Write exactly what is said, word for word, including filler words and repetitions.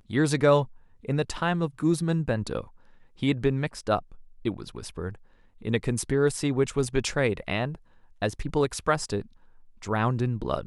Years ago, in the time of Guzman Bento, he had been mixed up, it was whispered, in a conspiracy which was betrayed and, as people expressed it, drowned in blood.